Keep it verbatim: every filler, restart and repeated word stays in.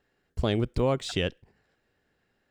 playing with dog shit.